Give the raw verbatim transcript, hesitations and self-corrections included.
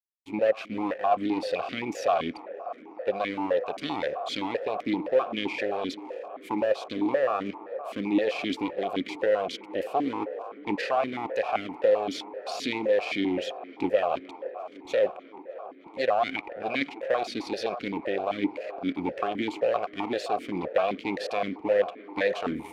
Much more obvious in hindsight than they were at the time. So I think the important issue is for us to learn from the issues that we've experienced before and try not to have those same issues developed. So, you know, the next crisis isn't going to be like the, the previous one. Obviously, from the banking standpoint, banks are